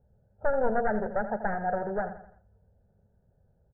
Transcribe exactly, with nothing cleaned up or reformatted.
ช่างรู้ว่าวันหยุดราชการนะรู้หรือยัง